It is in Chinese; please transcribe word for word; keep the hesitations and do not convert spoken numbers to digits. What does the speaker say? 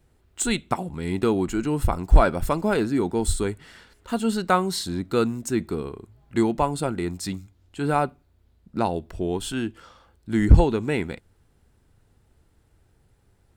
最倒霉的，我觉得就是樊哙吧。樊哙也是有够衰，他就是当时跟这个刘邦算联姻，就是他老婆是吕后的妹妹。